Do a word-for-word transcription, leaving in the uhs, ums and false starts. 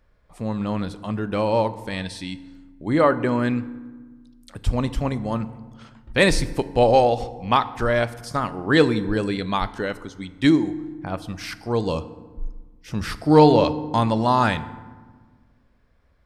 a form known as Underdog Fantasy. We are doing a twenty twenty-one fantasy football mock draft. It's not really, really a mock draft because we do have some Skrilla, some Skrilla on the line.